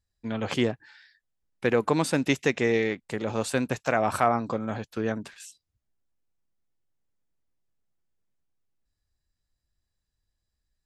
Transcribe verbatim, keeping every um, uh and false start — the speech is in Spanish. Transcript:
tecnología. Pero ¿cómo sentiste que, que los docentes trabajaban con los estudiantes?